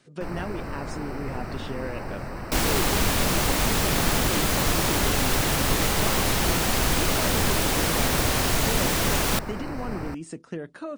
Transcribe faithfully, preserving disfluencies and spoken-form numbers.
But now we absolutely have to share it. They didn't want to release a clear code